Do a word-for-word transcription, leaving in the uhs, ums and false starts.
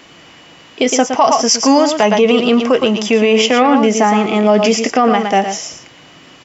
It supports the schools by giving input in curatorial, design and logistical matters.